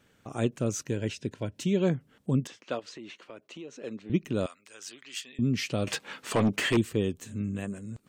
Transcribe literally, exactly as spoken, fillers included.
altersgerechte Quartiere. Und darf sich Quartiersentwickler der südlichen Innenstadt von Krefeld nennen.